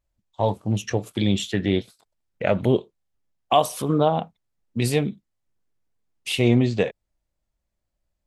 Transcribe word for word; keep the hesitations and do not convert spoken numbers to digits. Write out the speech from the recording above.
Halkımız çok bilinçli değil. Ya bu aslında bizim şeyimiz de